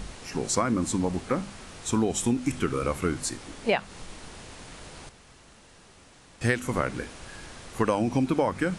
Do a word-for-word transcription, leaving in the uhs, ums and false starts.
slå seg mens hun var borte, så låste hun ytterdøra fra utsiden. Ja. Helt forferdelig. For da hun kom tilbake,